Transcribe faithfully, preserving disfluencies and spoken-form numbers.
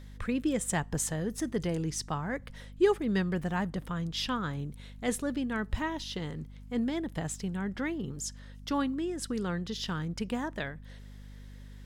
Previous episodes of the Daily Spark, you'll remember that I've defined shine as living our passion and manifesting our dreams. Join me as we learn to shine together.